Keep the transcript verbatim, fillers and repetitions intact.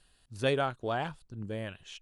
Zadok laughed and vanished.